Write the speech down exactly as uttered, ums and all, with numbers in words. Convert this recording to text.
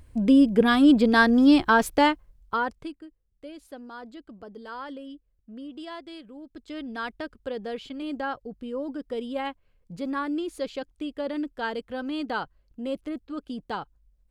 दी ग्राईं जनानियें आस्तै आर्थिक ते समाजक बदलाऽ लेई मीडिया दे रूप च नाटक प्रदर्शनें दा उपयोग करियै जनानी सशक्तिकरण कार्यक्रमें दा नेतृत्व कीता।